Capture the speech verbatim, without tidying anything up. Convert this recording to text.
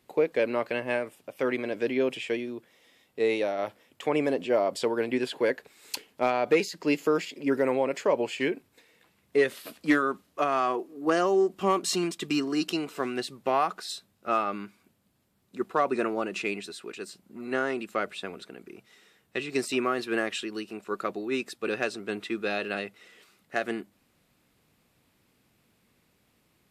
quick. I'm not going to have a thirty minute video to show you a uh, twenty minute job, so we're going to do this quick. Uh, basically, first you're going to want to troubleshoot. If your uh, well pump seems to be leaking from this box, um, you're probably going to want to change the switch. That's ninety-five percent what it's going to be. As you can see, mine's been actually leaking for a couple weeks, but it hasn't been too bad, and I haven't